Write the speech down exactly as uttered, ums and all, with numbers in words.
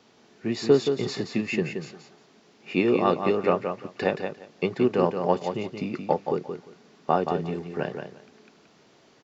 Research institutions here are geared up to tap into the opportunity offered by the new plan.